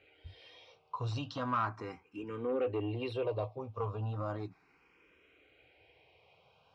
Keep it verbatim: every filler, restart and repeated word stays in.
così chiamate in onore dell'isola da cui proveniva Re.